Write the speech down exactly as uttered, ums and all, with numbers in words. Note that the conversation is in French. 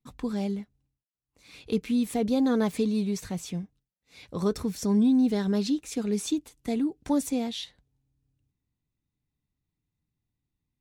pour elle. Et puis Fabienne en a fait l'illustration. Retrouve son univers magique sur le site talou point c h.